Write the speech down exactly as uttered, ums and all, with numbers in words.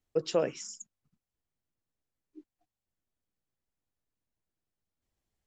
or choice.